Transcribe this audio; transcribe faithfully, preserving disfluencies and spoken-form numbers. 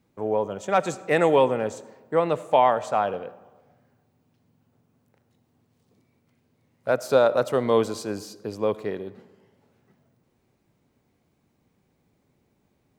of a wilderness. You're not just in a wilderness, you're on the far side of it. That's, uh, that's where Moses is, is located.